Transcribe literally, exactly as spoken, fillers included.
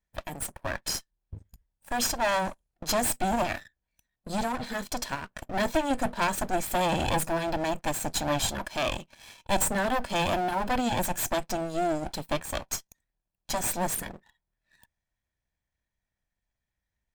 and support. First of all, just be there. You don't have to talk. Nothing you could possibly say is going to make this situation okay. It's not okay, and nobody is expecting you to fix it. Just listen.